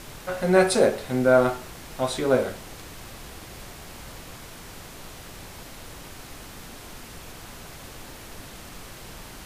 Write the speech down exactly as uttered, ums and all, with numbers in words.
And that's it, and uh, I'll see you later.